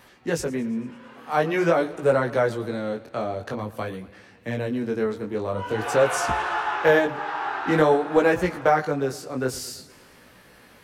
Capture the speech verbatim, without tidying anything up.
Yes, I mean, I knew that, that our guys were going to uh, come out fighting, and I knew that there was going to be a lot of third sets. And, you know, when I think back on this, on this